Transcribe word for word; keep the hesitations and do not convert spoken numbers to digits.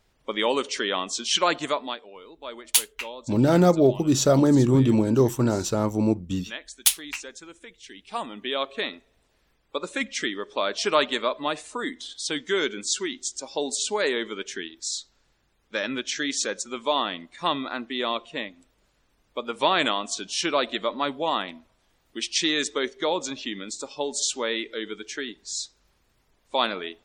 But the olive tree answered, Should I give up my oil by which both gods and munaana bw'okubisaamu emirundi mwenda ofuna nsanvu mu bbiri. Next the tree said to the fig tree, Come and be our king. But the fig tree replied, Should I give up my fruit, so good and sweet, to hold sway over the trees? Then the tree said to the vine, Come and be our king. But the vine answered, Should I give up my wine, which cheers both gods and humans, to hold sway over the trees? Finally,